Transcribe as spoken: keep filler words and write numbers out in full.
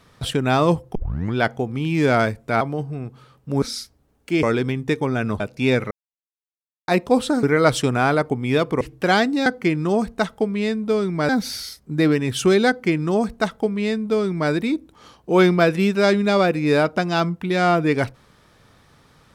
relacionados con la comida, estamos muy que probablemente con la nuestra tierra. Hay cosas relacionadas a la comida, pero extraña que no estás comiendo en Madrid, de Venezuela que no estás comiendo en Madrid, o en Madrid hay una variedad tan amplia de gastronomía.